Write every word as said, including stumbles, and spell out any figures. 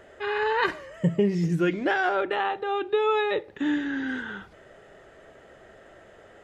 Ah! She's like, no, Dad, don't do it.